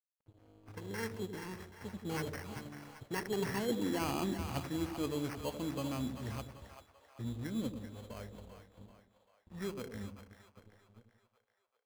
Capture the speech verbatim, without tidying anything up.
Nach einem halben Jahr hat sie nicht nur so gesprochen, sondern sie hat den Jüngeren dabei, ihre Enkel.